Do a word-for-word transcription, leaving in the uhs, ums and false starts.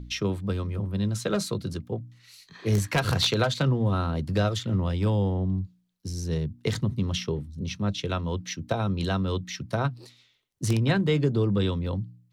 שוב ביום יום, וננסה לעשות את זה פה. אז ככה, השאלה שלנו, האתגר שלנו היום, זה איך נותנים משוב. זה נשמעת שאלה מאוד פשוטה, מילה מאוד פשוטה. זה עניין די גדול ביום יום.